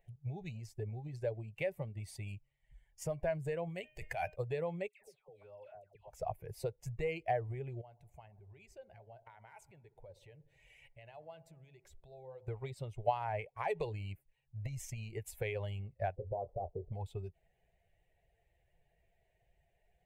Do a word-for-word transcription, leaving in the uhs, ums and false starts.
movies, the movies that we get from D C, sometimes they don't make the cut or they don't make it so well at the box office. So today I really want to find the reason. I want, I'm asking the question, and I want to really explore the reasons why I believe D C is failing at the box office most of the time.